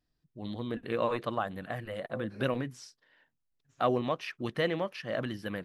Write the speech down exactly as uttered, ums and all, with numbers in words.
والمهم الاي اي طلع ان الاهلي هيقابل بيراميدز اول ماتش، وتاني ماتش هيقابل الزمالك.